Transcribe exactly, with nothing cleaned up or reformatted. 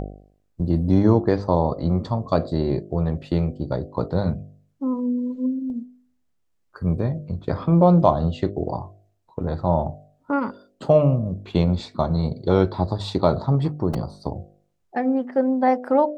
이제 뉴욕에서 인천까지 오는 비행기가 있거든. 음, 근데 이제 한 번도 안 쉬고 와. 그래서 응. 총 비행 시간이 열다섯 시간 삼십 분이었어. 아니, 근데 그렇게